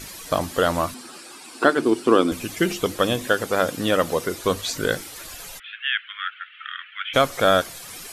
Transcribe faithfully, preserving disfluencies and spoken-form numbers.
там прямо... Как это устроено чуть-чуть, чтобы понять, как это не работает в том числе. Идея была как площадка